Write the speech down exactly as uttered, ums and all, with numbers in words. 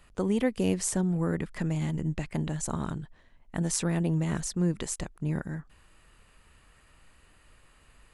The leader gave some word of command and beckoned us on, and the surrounding mass moved a step nearer.